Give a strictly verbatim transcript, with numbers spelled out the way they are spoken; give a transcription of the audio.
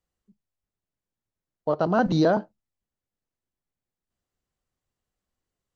Kota madya.